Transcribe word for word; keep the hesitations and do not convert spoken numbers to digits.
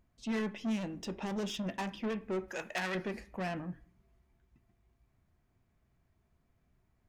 European to publish an accurate book of Arabic grammar.